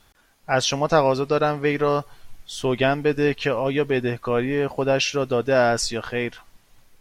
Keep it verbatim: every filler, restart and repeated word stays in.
از شما تقاضا دارم وی را سوگند بده که آیا بدهکاری خودش را داده است یا خیر.